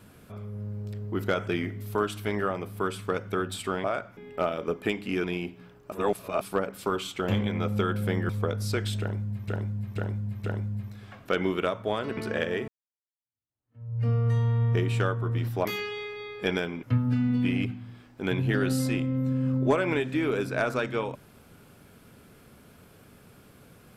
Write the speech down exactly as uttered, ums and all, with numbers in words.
We've got the first finger on the first fret, third string, uh, the pinky and the third fret, first string, and the third finger fret, sixth string, string, string, string. If I move it up one, it's A, A sharp or B flat, and then B, and then here is C. What I'm going to do is as I go